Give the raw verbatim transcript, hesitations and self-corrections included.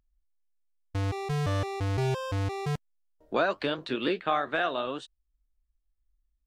Welcome to Lee Carvello's